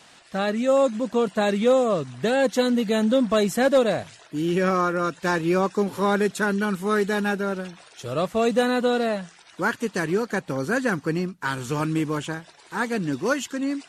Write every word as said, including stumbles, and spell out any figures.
تریاک بکر تریاک، ده چند گندم پیسه داره. یارا تریاکم خاله چندان فایده نداره. چرا فایده نداره؟ وقتی تریاک تازه جمع کنیم ارزان می باشه. اگر نگاهش کنیم